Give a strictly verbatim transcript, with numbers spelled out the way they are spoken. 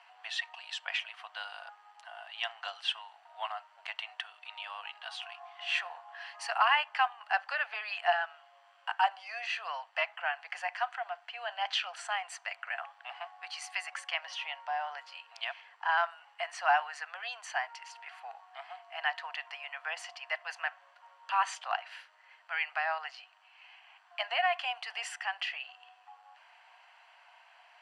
basically, especially for the uh, young girls who want to get into in your industry? Sure. So I come, I've got a very um, unusual background because I come from a pure natural science background, mm-hmm. which is physics, chemistry, and biology. Yep. Um, and so I was a marine scientist before, mm-hmm. and I taught at the university. That was my past life, marine biology. And then I came to this country